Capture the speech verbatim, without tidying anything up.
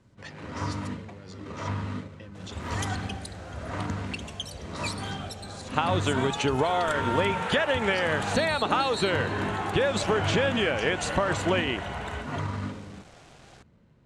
Hauser with Girard late getting there. Sam Hauser gives Virginia its first lead.